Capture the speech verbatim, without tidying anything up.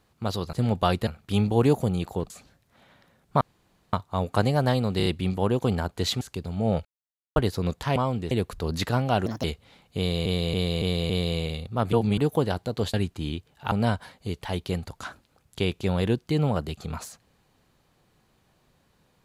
まあそうだね、もうバイト、貧乏旅行に行こう。まあ、あお金がないので貧乏旅行になってしまうんですけども、やっぱりその体力と時間があるので、えー、まあ、病院旅行であったとしたりティー、な体験とか経験を得るっていうのができます。